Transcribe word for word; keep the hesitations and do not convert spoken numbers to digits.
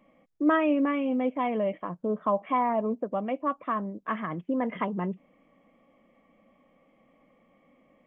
ไม่ไม่ไม่ใช่เลยค่ะคือเขาแค่รู้สึกว่าไม่ชอบทานอาหารที่มันไขมัน